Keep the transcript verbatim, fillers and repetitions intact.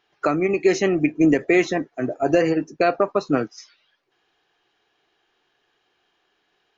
communication between the patient and other healthcare professionals.